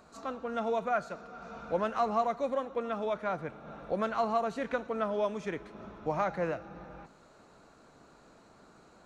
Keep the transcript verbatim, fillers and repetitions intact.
قلنا هو فاسق، ومن أظهر كفرا قلنا هو كافر، ومن أظهر شركا قلنا هو مشرك، وهكذا.